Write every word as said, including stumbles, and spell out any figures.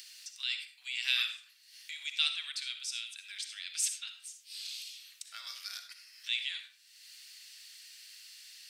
Like, we have, we, we thought there were two episodes, and there's three episodes. I love that. Thank you.